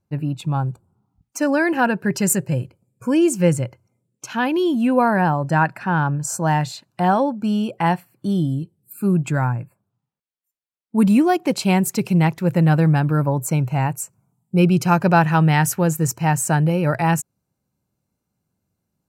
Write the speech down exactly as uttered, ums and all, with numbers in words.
of each month. To learn how to participate, please visit tinyurl.com slash LBFE food drive. Would you like the chance to connect with another member of Old Saint Pat's? Maybe talk about how Mass was this past Sunday or ask